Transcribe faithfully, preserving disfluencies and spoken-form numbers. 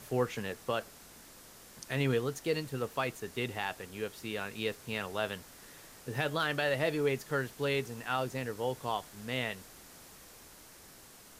fortunate. But anyway, let's get into the fights that did happen. U F C on E S P N eleven. It's headlined by the heavyweights Curtis Blaydes and Alexander Volkov. Man,